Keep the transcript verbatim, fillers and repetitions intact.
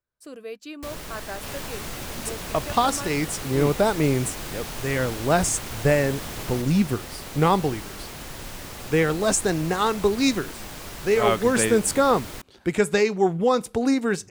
Apostates, you know what that means? Yep. They are less than believers, non-believers. They are less than non-believers. They are oh, worse they... than scum because they were once believers